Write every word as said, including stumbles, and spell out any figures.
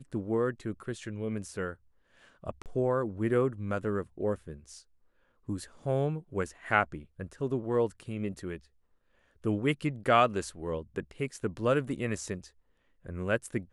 the word to a Christian woman, sir, a poor widowed mother of orphans, whose home was happy until the world came into it, the wicked, godless world that takes the blood of the innocent and lets the